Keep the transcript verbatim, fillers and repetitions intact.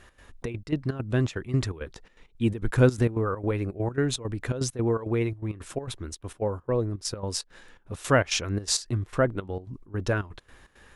They did not venture into it, either because they were awaiting orders or because they were awaiting reinforcements before hurling themselves afresh on this impregnable redoubt.